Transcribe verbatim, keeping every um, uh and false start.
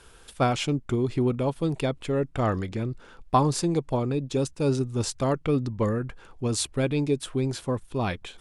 fashion too, he would often capture a ptarmigan, pouncing upon it just as the startled bird was spreading its wings for flight.